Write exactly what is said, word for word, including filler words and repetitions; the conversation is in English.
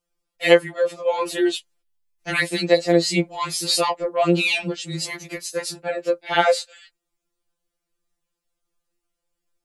everywhere for the Monsters. And I think that Tennessee wants to stop the run game, which means they have to get Stetson Bennett to pass.